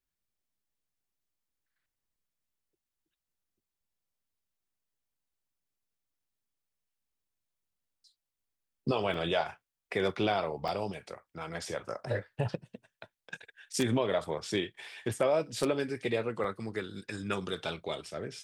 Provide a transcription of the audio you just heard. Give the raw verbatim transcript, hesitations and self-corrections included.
No, bueno, ya, quedó claro, barómetro. No, no es cierto. Sismógrafo, sí. Estaba, solamente quería recordar como que el, el nombre tal cual, ¿sabes?